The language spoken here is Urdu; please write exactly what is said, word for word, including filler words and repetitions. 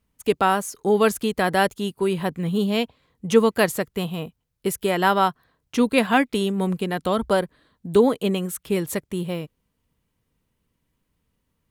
اس کے پاس اوورز کی تعداد کی کوئی حد نہیں ہے جو وہ کر سکتے ہیں اس کے علاوہ، چونکہ ہر ٹیم ممکنہ طور پر دو اننگز کھیل سکتی ہے۔